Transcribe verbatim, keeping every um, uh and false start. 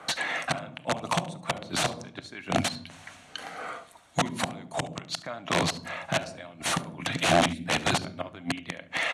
and on the consequences of their decisions would follow corporate scandals as they unfold in newspapers and other media.